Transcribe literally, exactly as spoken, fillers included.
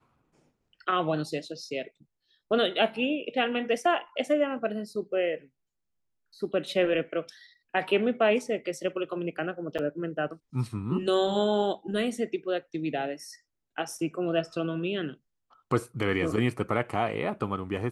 Ah, bueno, sí, eso es cierto. Bueno, aquí realmente esa, esa idea me parece súper, súper chévere, pero aquí en mi país, eh, que es República Dominicana, como te había comentado, Ujú. no, no hay ese tipo de actividades, así como de astronomía, ¿no? Pues deberías No. venirte para acá, ¿eh? A tomar un viaje